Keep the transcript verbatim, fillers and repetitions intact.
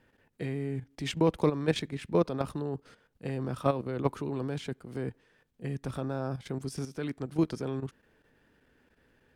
תשבות, כל המשק ישבות, אנחנו מאחר ולא קשורים למשק ותחנה שמבוססת על התנדבות, אז אין לנו